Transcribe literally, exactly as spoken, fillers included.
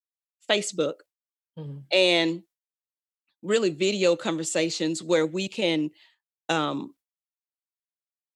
Facebook mm-hmm. and really video conversations where we can um,